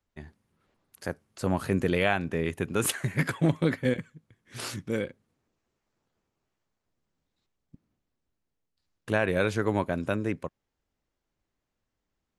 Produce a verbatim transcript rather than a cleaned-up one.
O sea, somos gente elegante, ¿viste? Entonces, como que... Claro, y ahora yo como cantante y por...